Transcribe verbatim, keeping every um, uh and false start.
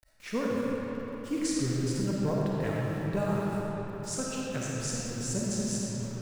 Shortly, he experienced an abrupt downward dive, such as upset the senses.